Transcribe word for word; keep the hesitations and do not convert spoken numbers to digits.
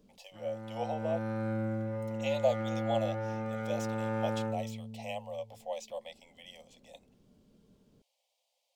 to uh, do a whole lot. And I really want to invest in a much nicer camera before I start making videos again.